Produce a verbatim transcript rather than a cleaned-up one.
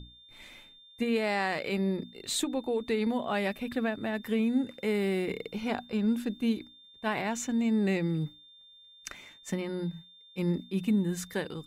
Det er en super god demo, og jeg kan ikke lade være med at grine øh, herinde, fordi der er sådan en, øh, sådan en, en ikke nedskrevet